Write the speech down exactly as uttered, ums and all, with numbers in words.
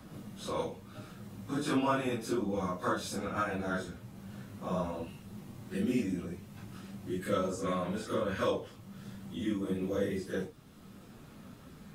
So put your money into uh, purchasing an ionizer um, immediately, because um, it's going to help you in ways that